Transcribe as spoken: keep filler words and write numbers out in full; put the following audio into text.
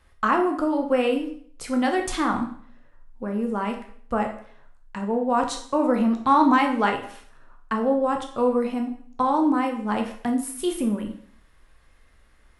I will go away to another town, where you like, but I will watch over him all my life. I will watch over him all my life unceasingly.